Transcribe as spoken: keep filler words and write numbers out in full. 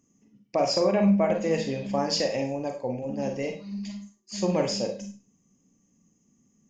Pasó gran parte de su infancia en una comuna de Somerset.